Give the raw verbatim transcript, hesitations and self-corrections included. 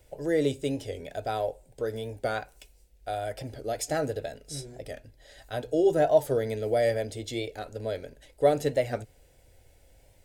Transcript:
really thinking about bringing back uh, comp- like standard events mm. again. And all they're offering in the way of M T G at the moment, granted they have